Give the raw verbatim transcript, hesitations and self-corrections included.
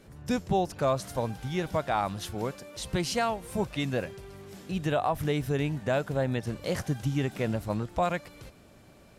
De podcast van Dierenpark Amersfoort, speciaal voor kinderen. Iedere aflevering duiken wij met een echte dierenkenner van het park